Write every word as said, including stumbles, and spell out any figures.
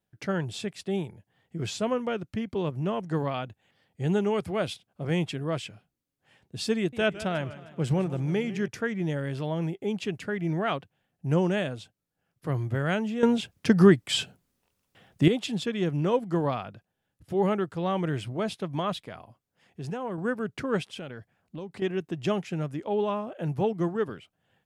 turned sixteen. He was summoned by the people of Novgorod in the northwest of ancient Russia. The city at that time was one of the major trading areas along the ancient trading route known as from Varangians to Greeks. The ancient city of Novgorod, four hundred kilometers west of Moscow, is now a river tourist center located at the junction of the Ola and Volga rivers,